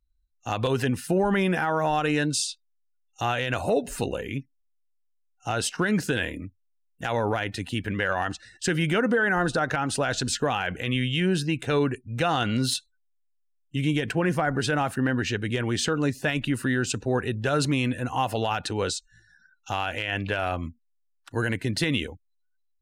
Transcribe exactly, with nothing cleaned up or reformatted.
uh, both informing our audience uh, and hopefully uh, strengthening our right to keep and bear arms. So if you go to bearing arms dot com slash subscribe and you use the code GUNS, you can get twenty-five percent off your membership. Again, we certainly thank you for your support. It does mean an awful lot to us. Uh, and um, we're going to continue